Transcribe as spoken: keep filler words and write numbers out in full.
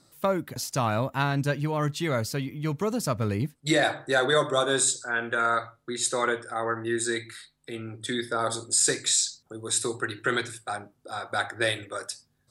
folk style, and uh, you are a duo. So you're brothers, I believe. Yeah, yeah, we are brothers, and uh, we started our music in two thousand six. We were still pretty primitive band, uh, back then, but